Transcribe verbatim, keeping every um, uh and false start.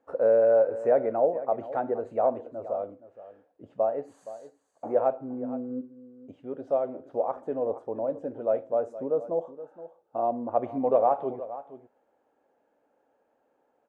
Äh, sehr genau, aber ich kann dir das Jahr nicht mehr sagen. Ich weiß, wir hatten, ich würde sagen zwanzig achtzehn oder zwanzig neunzehn, vielleicht weißt du das noch, ähm, habe ich einen Moderator